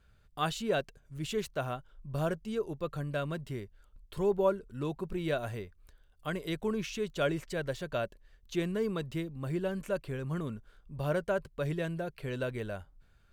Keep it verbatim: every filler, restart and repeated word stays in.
आशियात, विशेषतहा भारतीय उपखंडामध्ये थ्रोबॉल लोकप्रिय आहे आणि एकोणीसशे चाळीसच्या दशकात चेन्नईमध्ये महिलांचा खेळ म्हणून भारतात पहिल्यांदा खेळला गेला.